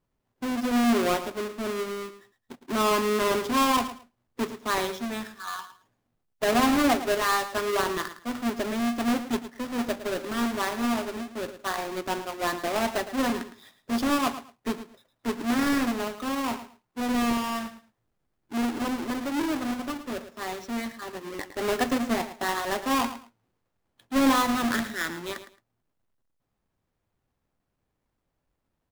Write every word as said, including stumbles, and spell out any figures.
จริงๆหนูจะเป็นคนนอนนอนชอบปิดไฟใช่ไหมคะแต่ว่าถ้าเวลากลางวันอ่ะก็คือจะไม่จะไม่ปิดก็คือจะเปิดม่านไว้เพราะเราจะไม่เปิดไฟในตอนกลางวันแต่ว่าแต่เพื่อนจะชอบปิดปิดม่านแล้วก็เวลามันมันมันก็มืดมันก็ต้องเปิดไฟใช่ไหมคะแบบนี้แต่มันก็จะแสบตาแล้วก็เวลาทำอาหารเนี่ย